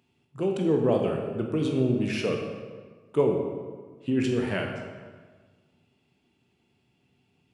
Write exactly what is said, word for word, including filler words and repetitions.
Go to your brother, the prison will be shut. Go, here's your hat.